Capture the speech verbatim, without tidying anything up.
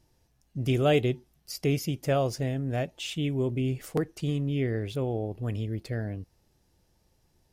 Delighted, Stacy tells him that she will be fourteen years old when he returns.